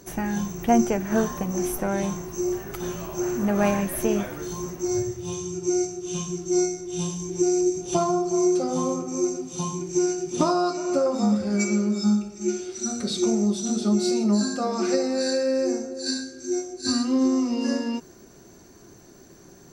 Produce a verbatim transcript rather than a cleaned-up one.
So, plenty of hope in this story, in the way I see it.